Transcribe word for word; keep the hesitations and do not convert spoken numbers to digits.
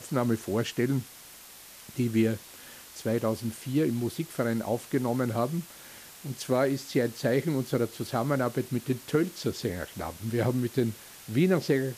Aufnahme vorstellen, die wir zweitausendvier im Musikverein aufgenommen haben. Und zwar ist sie ein Zeichen unserer Zusammenarbeit mit den Tölzer Sängerknaben. Wir haben mit den Wiener Sänger,